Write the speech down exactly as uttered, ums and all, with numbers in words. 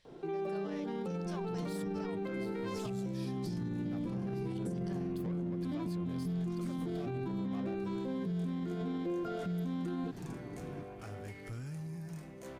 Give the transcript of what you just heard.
跟各位听众分享一下我们做什么事情。Avec paille